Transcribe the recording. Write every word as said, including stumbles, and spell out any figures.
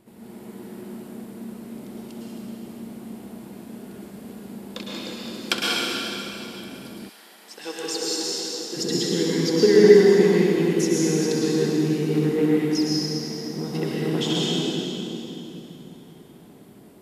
I hope this was, this tutorial was clear enough for you. You can see what I was doing with the remainders. I don't know if you have any questions.